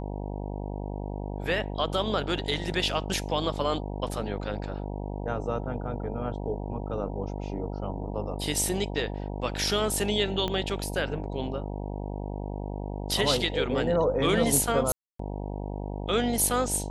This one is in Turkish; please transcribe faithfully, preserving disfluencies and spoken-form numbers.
Ve adamlar böyle elli beş altmış puanla falan atanıyor kanka. Ya zaten kanka üniversite okumak kadar boş bir şey yok şu an burada da. Kesinlikle. Bak şu an senin yerinde olmayı çok isterdim bu konuda. Keşke ama diyorum hani ön lisans ön lisans